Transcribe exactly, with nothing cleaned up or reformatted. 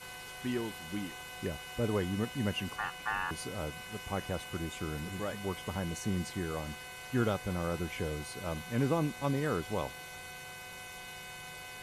feels weird. Yeah. By the way, you you mentioned is, uh, the podcast producer and right. works behind the scenes here on Geared Up and our other shows, um, and is on, on the air as well.